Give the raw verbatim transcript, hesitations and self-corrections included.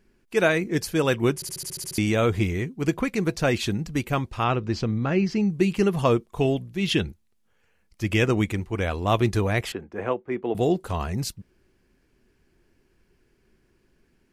G'day, it's Phil Edwards, C E O here, with a quick invitation to become part of this amazing beacon of hope called Vision. Together we can put our love into action to help people of all kinds